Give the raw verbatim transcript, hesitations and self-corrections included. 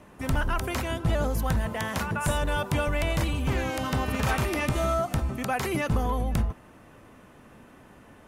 My African girls wanna dance. Turn up your radio. I'm on everybody here go, everybody here go.